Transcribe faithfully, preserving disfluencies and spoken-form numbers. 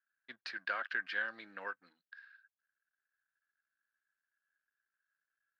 to Doctor Jeremy Norton.